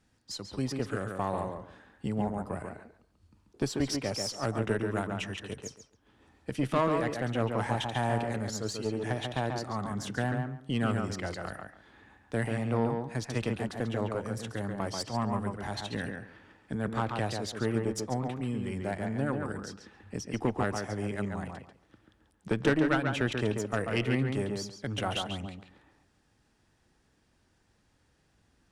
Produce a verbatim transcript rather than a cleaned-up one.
So please give her a follow. You won't regret it. This week's guests are the Dirty Rotten Church Kids. If you follow the Exvangelical hashtag and associated hashtags on Instagram, you know who these guys are. Their handle has taken Exvangelical Instagram by storm over the past year, and their podcast has created its own community that, in their words, is equal parts heavy and light. The Dirty Rotten Church Kids are Adrian Gibbs and Josh Link.